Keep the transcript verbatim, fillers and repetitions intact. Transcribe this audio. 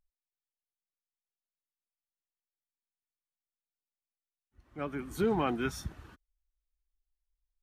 Now to zoom on this,